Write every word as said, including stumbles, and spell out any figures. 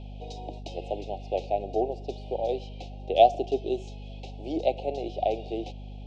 Jetzt habe ich noch zwei kleine Bonustipps für euch. Der erste Tipp ist, wie erkenne ich eigentlich